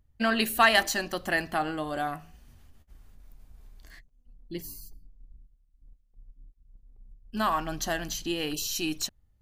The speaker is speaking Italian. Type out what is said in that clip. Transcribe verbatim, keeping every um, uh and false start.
Non li fai a centotrenta all'ora. Li f- No, non, c'è- non ci riesci. Cioè,